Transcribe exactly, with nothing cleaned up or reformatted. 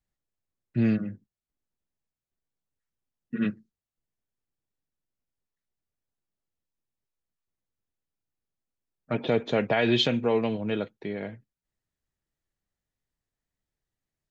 हम्म। हम्म। अच्छा अच्छा, digestion problem होने लगती है।